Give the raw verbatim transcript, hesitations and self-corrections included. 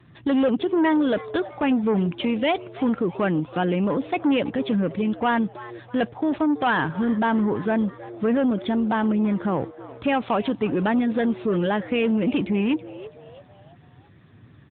Lực lượng chức năng lập tức khoanh vùng truy vết, phun khử khuẩn và lấy mẫu xét nghiệm các trường hợp liên quan, lập khu phong tỏa hơn ba mươi hộ dân với hơn một trăm ba mươi nhân khẩu. Theo Phó Chủ tịch Ủy ban Nhân dân phường La Khê Nguyễn Thị Thúy,